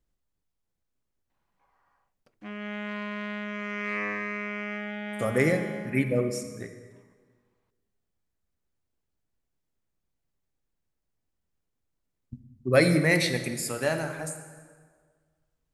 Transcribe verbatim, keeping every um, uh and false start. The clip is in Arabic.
السعودية غريبة أوي السعودية. دبي ماشي، لكن السعودية أنا حاسس.